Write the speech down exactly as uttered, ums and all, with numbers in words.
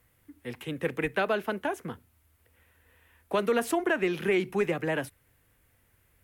el que interpretaba al fantasma. Cuando la sombra del rey puede hablar a su